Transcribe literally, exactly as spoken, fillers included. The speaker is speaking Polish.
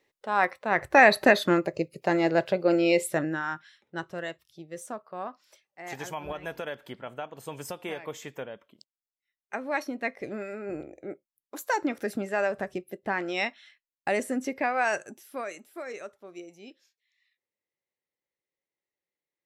Tak, tak, też, też mam takie pytania, dlaczego nie jestem na, na torebki wysoko. Przecież e, mam ale... ładne torebki, prawda? Bo to są wysokiej tak. jakości torebki. A właśnie tak, mm, ostatnio ktoś mi zadał takie pytanie, ale jestem ciekawa twojej, twojej odpowiedzi.